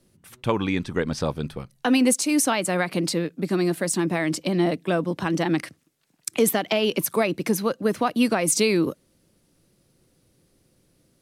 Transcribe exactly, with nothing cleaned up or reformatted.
totally integrate myself into it. I mean, there's two sides, I reckon, to becoming a first-time parent in a global pandemic. Is that A, it's great because w- with what you guys do,